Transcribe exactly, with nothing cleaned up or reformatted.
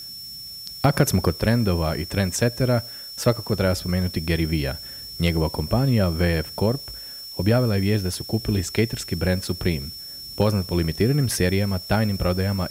A kad smo kod trendova i trendsetera, svakako treba spomenuti Gary Vee-a. Njegova kompanija V F Corp objavila je vijest da su kupili skaterski brand Supreme, poznat po limitiranim serijama, tajnim prodajama